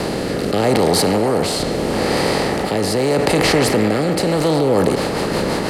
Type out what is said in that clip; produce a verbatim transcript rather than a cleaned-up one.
idols and worse. Isaiah pictures the mountain of the Lord